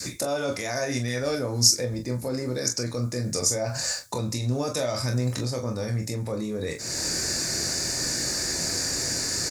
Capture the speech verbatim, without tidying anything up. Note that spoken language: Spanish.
todo lo que haga dinero lo uso en mi tiempo libre, estoy contento. O sea, continúo trabajando incluso cuando es mi tiempo libre.